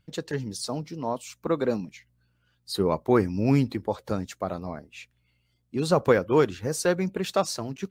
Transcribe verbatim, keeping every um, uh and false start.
a transmissão de nossos programas. Seu apoio é muito importante para nós. E os apoiadores recebem prestação de